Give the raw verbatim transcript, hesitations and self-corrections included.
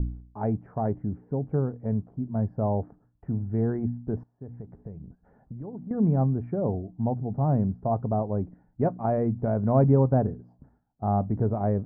I try to filter and keep myself to very specific things. You'll hear me on the show multiple times talk about like, yep, I, I have no idea what that is, uh, because I have